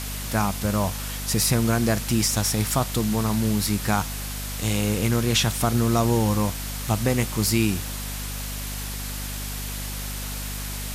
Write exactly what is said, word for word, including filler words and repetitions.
Però se sei un grande artista, se hai fatto buona musica e, e non riesci a farne un lavoro, va bene così.